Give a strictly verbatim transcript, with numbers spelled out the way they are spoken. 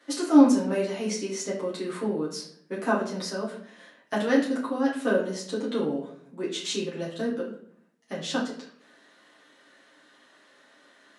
Mister Thornton made a hasty step or two forwards, recovered himself, and went with quiet firmness to the door, which she had left open, and shut it.